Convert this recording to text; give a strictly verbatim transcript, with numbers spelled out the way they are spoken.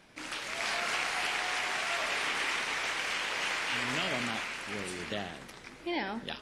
You know I'm not really your dad. You know. Yeah.